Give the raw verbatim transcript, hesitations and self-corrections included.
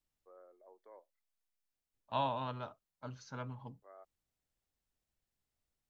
الأوتار. اه اه لا، ألف سلامة يا حب.